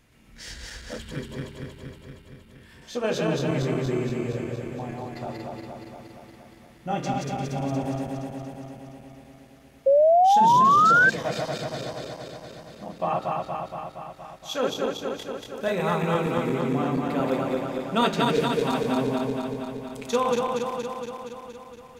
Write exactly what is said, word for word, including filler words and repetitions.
So there's a my archive. nineteen fifty-five. Not bad. So, so, so, so, so. They have no, no, no, my archive. nineteen fifty-five.